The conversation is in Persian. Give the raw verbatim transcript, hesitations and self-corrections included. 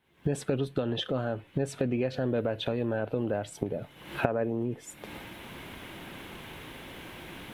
نصف روز دانشگاهم، نصف دیگه‌شم به بچه‌های مردم درس میدم. خبری نیست.